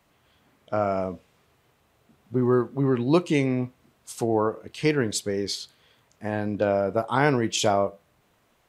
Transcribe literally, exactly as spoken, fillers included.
uh, we were we were looking for a catering space, and uh, the Ion reached out